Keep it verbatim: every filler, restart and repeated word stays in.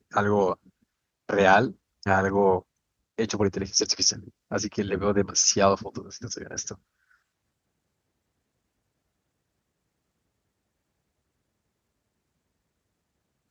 algo real a algo hecho por inteligencia artificial. Así que le veo demasiado futuro, si no soy honesto.